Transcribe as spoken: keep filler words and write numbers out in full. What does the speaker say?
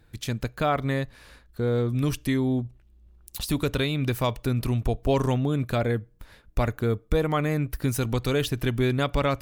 suficientă carne, că nu știu, știu că trăim de fapt într-un popor român care parcă permanent când sărbătorește trebuie neapărat